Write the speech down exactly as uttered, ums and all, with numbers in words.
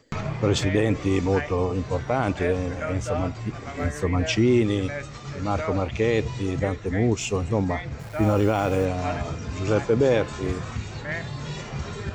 presidenti molto importanti, Enzo, Enzo Mancini, Marco Marchetti, Dante Musso, insomma, fino ad arrivare a Giuseppe Berti.